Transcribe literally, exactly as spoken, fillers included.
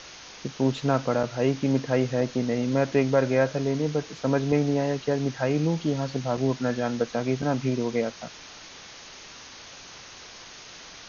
फिर पूछना पड़ा भाई कि मिठाई है कि नहीं। मैं तो एक बार गया था लेने, बट समझ में ही नहीं आया कि यार मिठाई लूं कि यहाँ से भागूं अपना जान बचा के, इतना भीड़ हो गया था।